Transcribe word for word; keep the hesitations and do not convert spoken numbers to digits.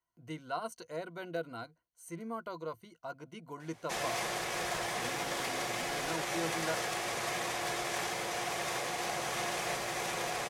The last ಏರ್ಬೆಂಡರ್ನಾಗ್ cinematography ಅಗ್ದಿ ಗೊಳ್ಳಿತ್ತಪಾ. ಏನೂ ಉಪಯೋಗಿಲ್ಲ.